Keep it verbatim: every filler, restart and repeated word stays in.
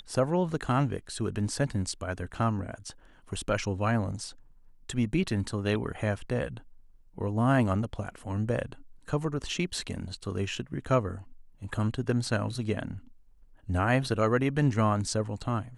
several of the convicts who had been sentenced by their comrades for special violence to be beaten till they were half dead, or lying on the platform bed, covered with sheepskins till they should recover and come to themselves again. Knives had already been drawn several times,